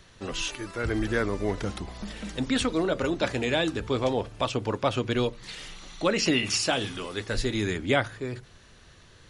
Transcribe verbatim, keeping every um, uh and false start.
¿Qué tal, Emiliano? ¿Cómo estás tú? Empiezo con una pregunta general, después vamos paso por paso, pero ¿cuál es el saldo de esta serie de viajes,